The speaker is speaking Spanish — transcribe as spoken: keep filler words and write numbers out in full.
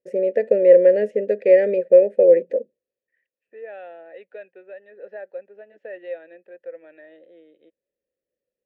cocinita con mi hermana siento que era mi juego favorito. Sí, ah, ¿y cuántos años, o sea, cuántos años se llevan entre tu hermana y, y-